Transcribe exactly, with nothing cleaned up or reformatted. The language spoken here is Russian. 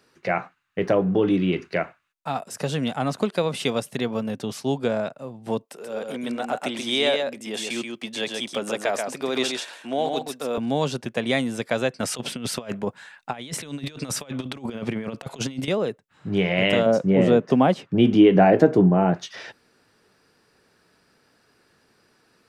Это более редко. А скажи мне, а насколько вообще востребована эта услуга, вот э, именно ателье, где шьют пиджаки под заказ? Ты говоришь, могут, э, может итальянец заказать на собственную свадьбу. А если он идет на свадьбу друга, например, он так уже не делает? Нет, это нет. уже too much? Не, да, это too much.